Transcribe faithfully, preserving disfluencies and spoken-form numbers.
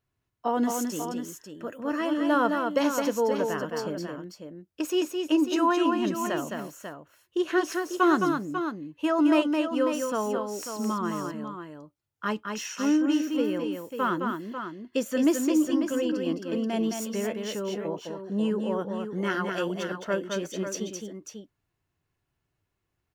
honesty. honesty. But what, what I love, love best, best of all about, about him, him is he's, he's enjoying, enjoying himself. himself. He has, he has fun. fun. fun. He'll, He'll make, make your soul, soul smile. smile. I, I truly feel, feel fun, fun is the is missing, missing ingredient, ingredient in many spiritual, spiritual or, or new or, or now age approaches and teachings.